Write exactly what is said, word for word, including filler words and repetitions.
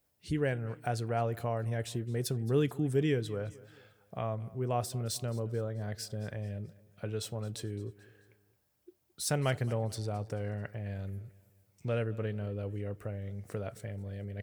he ran as a rally car, and he actually made some really cool videos with. Um, we lost him in a snowmobiling accident, and I just wanted to send my condolences out there and let everybody know that we are praying for that family. I mean, I